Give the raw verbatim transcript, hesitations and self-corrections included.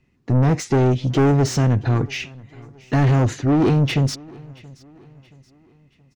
The next day he gave his son a pouch that held three ancient